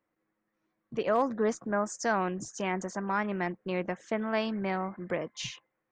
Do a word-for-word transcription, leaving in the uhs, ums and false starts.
The old gristmill stone stands as a monument near the Finlay Mill Bridge.